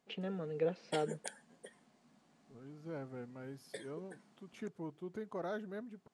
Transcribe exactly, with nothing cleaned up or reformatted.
né, mano? Engraçado. Pois é, velho, mas eu... Tu, tipo, tu tem coragem mesmo de